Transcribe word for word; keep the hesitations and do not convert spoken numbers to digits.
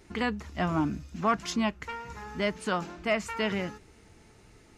grad, evo vam voćnjak, deco, testere,